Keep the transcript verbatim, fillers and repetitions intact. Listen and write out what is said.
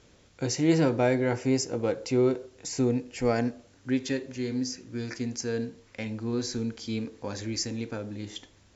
A series of biographies about Teo Soon Chuan Richard James Wilkinson and Goh Soo Khim was recently published